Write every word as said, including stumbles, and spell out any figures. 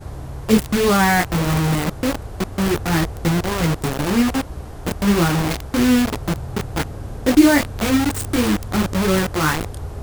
If you are romantic, if you are single and loyal, if you are mature, if you are instinct of your life,